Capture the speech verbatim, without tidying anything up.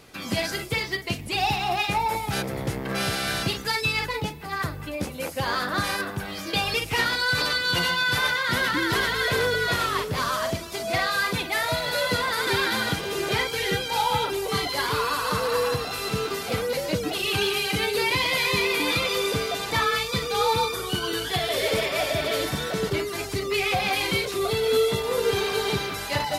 Где же, где же ты, где? Ведь планета не так велика, велика. Я без тебя не я, где ты, любовь моя? Если ты в мире есть, дай мне добрую весть. Если к тебе лечу, сердце